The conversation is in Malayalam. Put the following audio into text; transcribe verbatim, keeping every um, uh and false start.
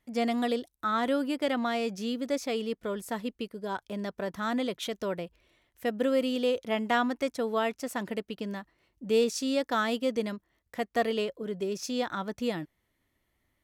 ജനങ്ങളിൽ ആരോഗ്യകരമായ ജീവിതശൈലി പ്രോത്സാഹിപ്പിക്കുക എന്ന പ്രധാന ലക്ഷ്യത്തോടെ ഫെബ്രുവരിയിലെ രണ്ടാമത്തെ ചൊവ്വാഴ്ച സംഘടിപ്പിക്കുന്ന ദേശീയ കായിക ദിനം ഖത്തറിലെ ഒരു ദേശീയ അവധിയാണ്.